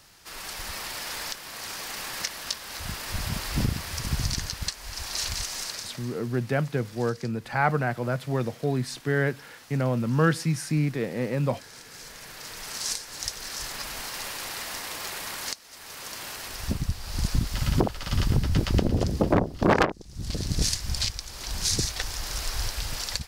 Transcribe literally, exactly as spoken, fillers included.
Redemptive work in the tabernacle. That's where the Holy Spirit, you know, and the mercy seat and the